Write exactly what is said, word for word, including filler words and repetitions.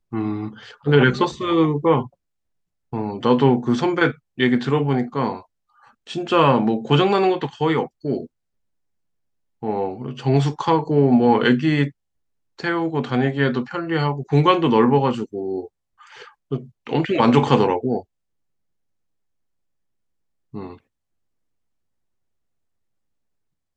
음, 근데 렉서스가, 어, 나도 그 선배 얘기 들어보니까, 진짜 뭐 고장나는 것도 거의 없고, 어, 그리고 정숙하고, 뭐, 애기 태우고 다니기에도 편리하고, 공간도 넓어가지고, 엄청 만족하더라고. 음,